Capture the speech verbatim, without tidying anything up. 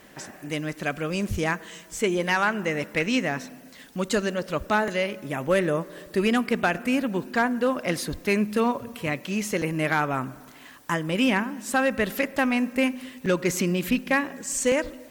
de nuestra provincia se llenaban de despedidas. Muchos de nuestros padres y abuelos tuvieron que partir buscando el sustento que aquí se les negaba. Almería sabe perfectamente lo que significa ser